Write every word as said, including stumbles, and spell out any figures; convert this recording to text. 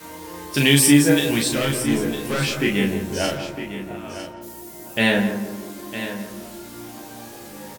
It's a new season, and we start season with fresh beginnings. And, and